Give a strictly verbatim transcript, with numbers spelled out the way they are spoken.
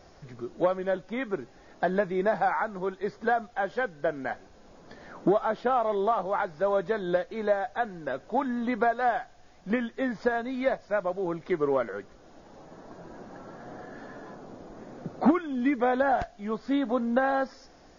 ومن الكبر الذي نهى عنه الإسلام أشد النهي. وأشار الله عز وجل إلى أن كل بلاء للإنسانية سببه الكبر والعجب. كل بلاء يصيب الناس